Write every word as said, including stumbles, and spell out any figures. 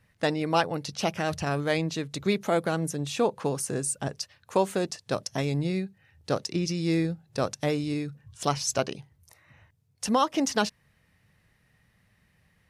then you might want to check out our range of degree programmes and short courses at crawford.anu.edu.au slash study. To mark international